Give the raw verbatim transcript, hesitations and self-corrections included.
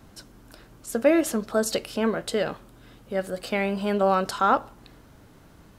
It's a very simplistic camera too. You have the carrying handle on top,